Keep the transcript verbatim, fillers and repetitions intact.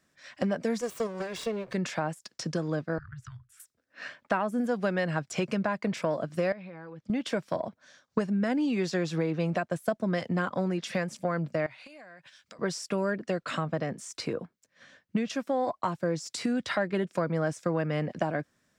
and that there's a solution you can trust to deliver results. Thousands of women have taken back control of their hair with Nutrafol, with many users raving that the supplement not only transformed their hair, but restored their confidence too. Nutrafol offers two targeted formulas for women that are